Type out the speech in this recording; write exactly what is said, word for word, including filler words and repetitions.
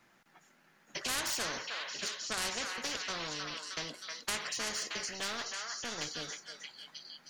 The castle is privately owned and access is not permitted.